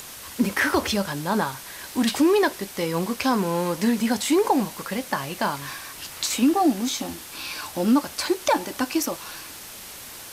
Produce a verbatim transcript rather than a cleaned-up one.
근데 그거 기억 안 나나? 우리 국민학교 때 연극회 하면 늘 네가 주인공 먹고 그랬다 아이가? 주인공은 무슨? 엄마가 절대 안 됐다 해서